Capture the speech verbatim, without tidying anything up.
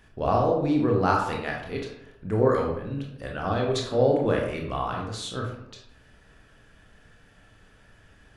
While we were laughing at it, the door opened, and I was called away by the servant.